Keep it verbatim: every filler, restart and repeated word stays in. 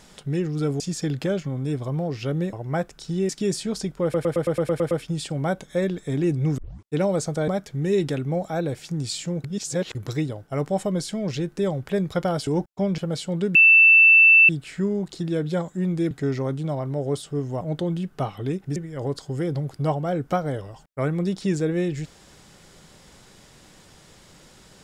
Mais je vous avoue, si c'est le cas, je n'en ai vraiment jamais en mat qui est. Ce qui est sûr, c'est que pour la finition mat, elle, elle est nouvelle. Et là, on va s'intéresser à mat, mais également à la finition pixel brillant. Alors pour information, j'étais en pleine préparation au camp de formation de B B Q, qu'il y a bien une des que j'aurais dû normalement recevoir, entendu parler, mais retrouvé donc normal par erreur. Alors ils m'ont dit qu'ils avaient juste